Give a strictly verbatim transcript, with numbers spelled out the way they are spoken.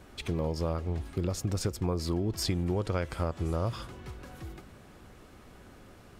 Ich genau sagen. Wir lassen das jetzt mal so, ziehen nur drei Karten nach.